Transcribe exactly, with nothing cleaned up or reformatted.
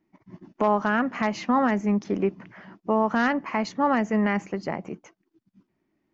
واقعا پشمام از این کلیپ، واقعا پشمام از این نسل جدید.